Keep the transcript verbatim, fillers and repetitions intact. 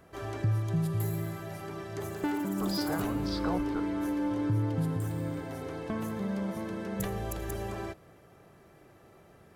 Sound sculptor.